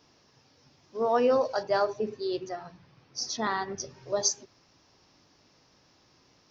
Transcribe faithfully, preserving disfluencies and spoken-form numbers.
Royal Adelphi Theatre, Strand, West London.